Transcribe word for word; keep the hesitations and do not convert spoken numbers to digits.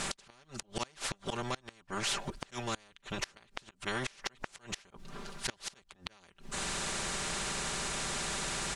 this time, the wife of one of my neighbors, with whom I had contracted a very strict friendship, fell sick and died.